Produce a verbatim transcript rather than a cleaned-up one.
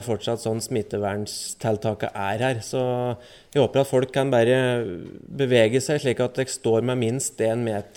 fortsatt sånn smittevernstiltaket er her, så jeg håper at folk kan bare bevege seg slik at jeg står med minst en meter